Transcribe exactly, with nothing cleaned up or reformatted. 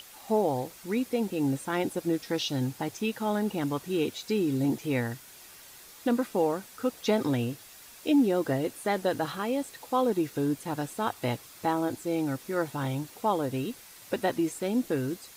Whole, Rethinking the Science of Nutrition by T. Colin Campbell, P H D, linked here. Number four, Cook Gently. In yoga, it's said that the highest quality foods have a sattvic, balancing or purifying, quality, but that these same foods,